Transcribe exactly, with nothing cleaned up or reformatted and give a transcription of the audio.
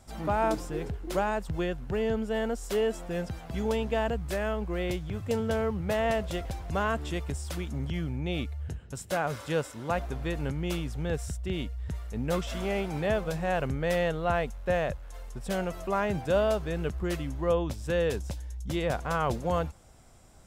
Five, six, rides with rims and assistance. You ain't gotta downgrade, you can learn magic. My chick is sweet and unique. Her style's just like the Vietnamese Mystique. And no, she ain't never had a man like that to turn a flying dove into pretty roses. Yeah, I want